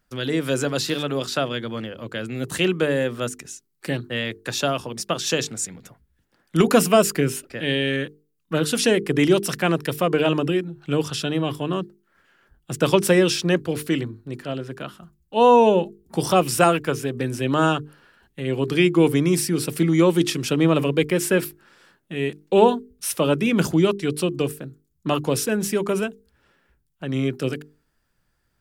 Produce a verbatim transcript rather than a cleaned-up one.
שמאלי, וזה משאיר לנו עכשיו, רגע בוא נראה. אוקיי, אז נתחיל בווסקס. כן. קשר אחורי, מספר שש נשים אותו. לוקאס ווסקס. כן. ואני חושב שכדי להיות שחקן התקפה בריאל מדריד, לאורך השנים האחרונות, אז אתה יכול לצייר שני פרופילים, נקרא לזה ככה. או כוכב זר כזה, בנזמה, רודריגו, ויניסיוס, אפילו יוביץ' שמשלמים עליו הרבה כסף, או ספרדי מחויות יוצאות דופן. מרקו אסנסיו כזה. אני, אתה יודע,